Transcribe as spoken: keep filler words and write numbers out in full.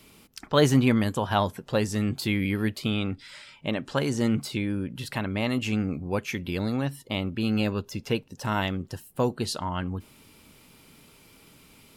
It plays into your mental health. It plays into your routine. And it plays into just kind of managing what you're dealing with and being able to take the time to focus on what